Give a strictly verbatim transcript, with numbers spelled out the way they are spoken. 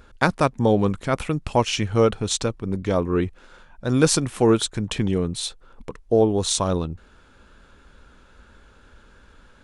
At that moment, Catherine thought she heard her step in the gallery, and listened for its continuance, but all was silent.